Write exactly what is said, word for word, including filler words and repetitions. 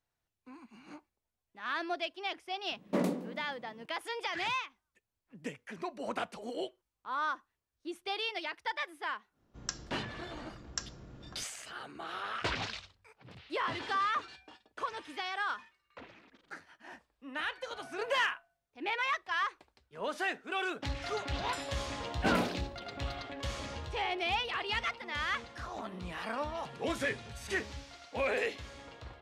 なんもできねえくせにうだうだ抜かすんじゃねえ。デックの棒だと？ああ、ヒステリーの役立たずさ。貴様やるかこのキザ野郎。なんてことするんだ。てめえもやっか。よせフロル。てめえやりやがったな。こんにゃろう。よせつけ。おい